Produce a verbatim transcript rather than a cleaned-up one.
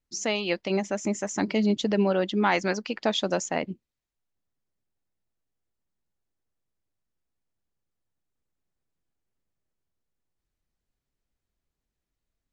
sei, eu tenho essa sensação que a gente demorou demais, mas o que que tu achou da série?